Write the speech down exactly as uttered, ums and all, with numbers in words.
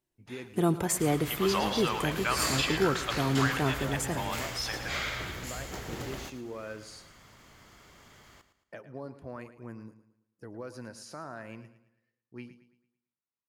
När de passerade flera vita bussar på gårdsplanen framför lasarettet. At one point when there wasn't a sign, we